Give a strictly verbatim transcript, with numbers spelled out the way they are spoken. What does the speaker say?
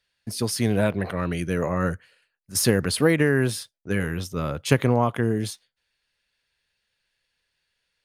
And still seeing an Admech army. There are the Cerebus Raiders, there's the Chicken Walkers.